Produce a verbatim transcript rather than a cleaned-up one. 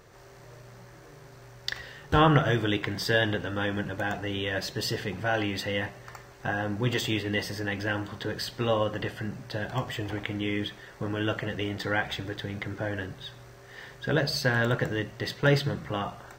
Now I'm not overly concerned at the moment about the uh, specific values here. Um, we're just using this as an example to explore the different uh, options we can use when we're looking at the interaction between components. So let's uh, look at the displacement plot